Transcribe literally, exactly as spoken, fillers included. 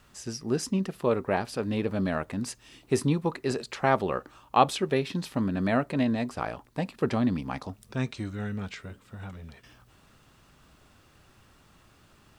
This is Listening to Photographs of Native Americans. His new book is Traveler, Observations from an American in Exile. Thank you for joining me, Michael. Thank you very much, Rick, for having me.